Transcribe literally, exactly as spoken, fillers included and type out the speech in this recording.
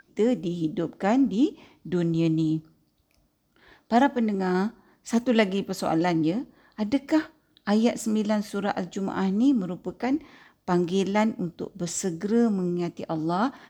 kita dihidupkan di dunia ni. Para pendengar, satu lagi persoalannya, adakah ayat sembilan surah Al-Jumu'ah ni merupakan panggilan untuk bersegera mengingati Allah